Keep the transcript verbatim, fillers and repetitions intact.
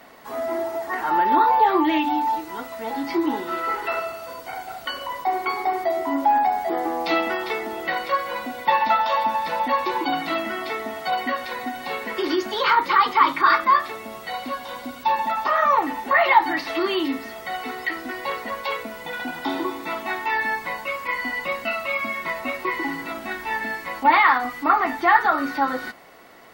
Come along, young ladies. You look ready to meet. Did you see how Tai-Tai caught them? Boom! Right up her sleeves. Wow, Mama does always tell us